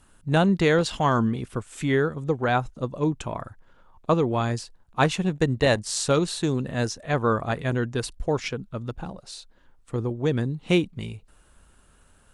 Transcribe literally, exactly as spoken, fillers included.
None dares harm me for fear of the wrath of Otar. Otherwise I should have been dead so soon as ever I entered this portion of the palace, for the women hate me.